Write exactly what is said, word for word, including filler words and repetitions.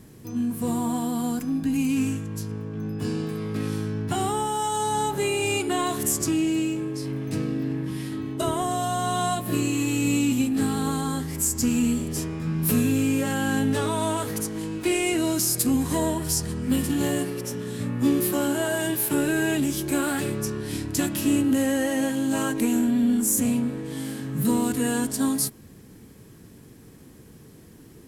Worden blied. O Weihnachtstied, o Weihnachtstied, Weihnacht bist du hochs mit Licht und voll Fröhlichkeit, der Kinder lagen sing, wurde uns